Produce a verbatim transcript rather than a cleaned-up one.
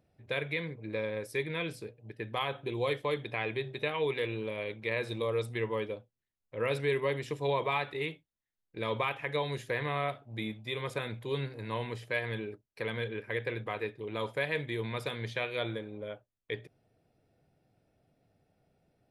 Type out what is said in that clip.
بتترجم لسيجنالز بتتبعت بالواي فاي بتاع البيت بتاعه للجهاز اللي هو الراسبيري باي ده. الراسبيري باي بيشوف هو بعت ايه. لو بعت حاجة هو مش فاهمها بيديله مثلا تون ان هو مش فاهم الكلام الحاجات اللي اتبعتت له. لو فاهم بيقوم مثلا مشغل ال-